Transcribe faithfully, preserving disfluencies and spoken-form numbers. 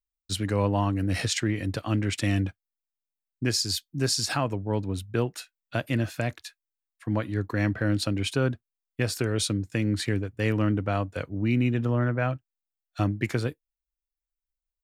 as we go along in the history, and to understand this is this is how the world was built, uh, in effect, from what your grandparents understood. Yes, there are some things here that they learned about that we needed to learn about, um, because I,